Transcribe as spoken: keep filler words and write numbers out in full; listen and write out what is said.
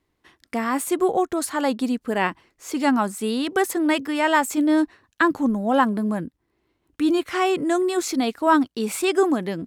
गासिबो अट' सालायगिरिफोरा सिगाङाव जेबो सोंनाय गैयालासेनो आंखौ न'आव लांदोंमोन, बिनिखाय नों नेवसिनायखौ आं एसे गोमोदों।